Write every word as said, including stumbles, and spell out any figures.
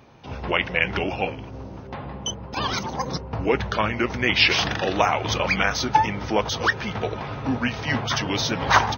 White man, go home. What kind of nation allows a massive influx of people who refuse to assimilate?